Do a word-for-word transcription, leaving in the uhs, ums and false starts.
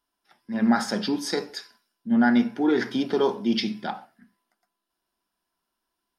Nel Massachusetts non ha neppure il titolo di città.